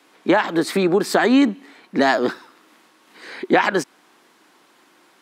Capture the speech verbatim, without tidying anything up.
يحدث في بورسعيد لا يحدث